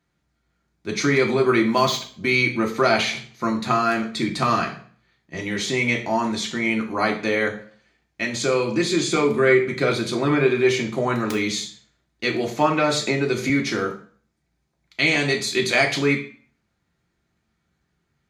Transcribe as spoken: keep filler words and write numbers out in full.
The tree of liberty must be refreshed from time to time. And you're seeing it on the screen right there. And so this is so great because it's a limited edition coin release. It will fund us into the future. And it's it's actually